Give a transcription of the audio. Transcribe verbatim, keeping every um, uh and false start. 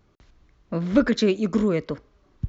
выключи игру эту